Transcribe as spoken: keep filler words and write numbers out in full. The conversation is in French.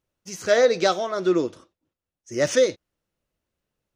Israël est garant l'un de l'autre. C'est Yafé.